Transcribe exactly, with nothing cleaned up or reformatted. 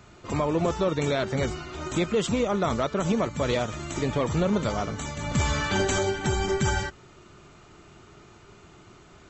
Mağlumatlar dinlersiniz. Gepleşmeyi Allah'ım Rat Rahim alıp barıyar. Bugün tolkunlarımızla kalın.